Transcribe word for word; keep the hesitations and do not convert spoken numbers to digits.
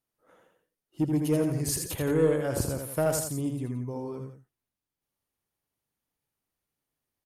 He began his career as a fast medium bowler.